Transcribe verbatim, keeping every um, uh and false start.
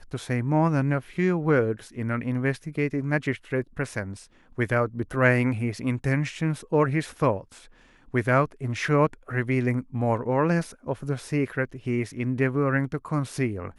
to say more than a few words in an investigating magistrate presence without betraying his intentions or his thoughts, without, in short, revealing more or less of the secret he is endeavoring to conceal,